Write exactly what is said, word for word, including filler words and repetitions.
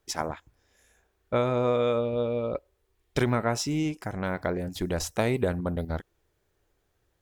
salah. Eh, terima kasih karena kalian sudah stay dan mendengar.